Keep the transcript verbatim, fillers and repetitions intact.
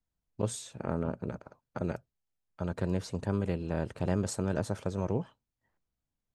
بص، انا انا انا انا كان نفسي نكمل ال- الكلام، بس انا للاسف لازم اروح.